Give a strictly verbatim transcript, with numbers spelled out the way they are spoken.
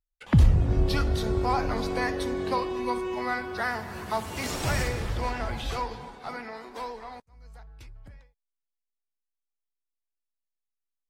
Drip too hard, don't stand too close, you gon' fuck around and drown. Off this way, doing all these shows, I've been on the road.